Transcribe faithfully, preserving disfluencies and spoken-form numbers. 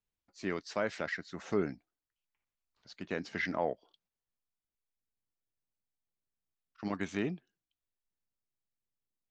C O zwei Flasche zu füllen. Das geht ja inzwischen auch. Schon mal gesehen?